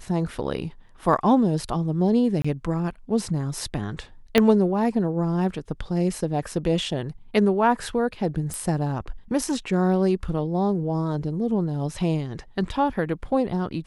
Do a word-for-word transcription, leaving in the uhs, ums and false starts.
thankfully, for almost all the money they had brought was now spent. And when the wagon arrived at the place of exhibition and the waxwork had been set up, Missus Jarley put a long wand in Little Nell's hand and taught her to point out each